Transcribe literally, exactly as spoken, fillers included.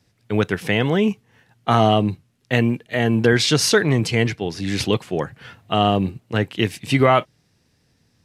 and with their family. Um, and and there's just certain intangibles you just look for. Um, like if, if you go out